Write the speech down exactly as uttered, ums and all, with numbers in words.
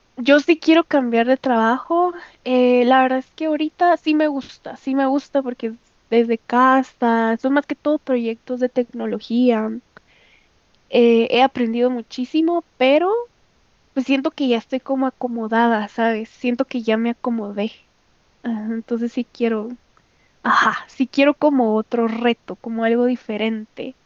Yo sí quiero cambiar de trabajo. Eh, la verdad es que ahorita sí me gusta, sí me gusta porque es desde casa, son más que todo proyectos de tecnología. Eh, he aprendido muchísimo, pero pues siento que ya estoy como acomodada, ¿sabes? Siento que ya me acomodé. Ajá, entonces sí quiero, ajá, sí quiero como otro reto, como algo diferente.